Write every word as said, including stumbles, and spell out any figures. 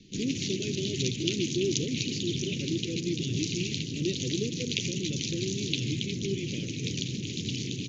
ટૂંક સમયમાં વૈજ્ઞાનિકો વંશસૂત્ર અનુક્રમની માહિતી અને અવલોકનક્ષમ લક્ષણોની માહિતી પૂરી પાડશે.